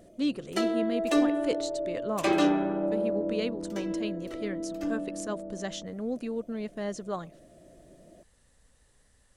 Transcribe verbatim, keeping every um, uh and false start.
Legally, he may be quite fit to be at large, for he will be able to maintain the appearance of perfect self-possession in all the ordinary affairs of life.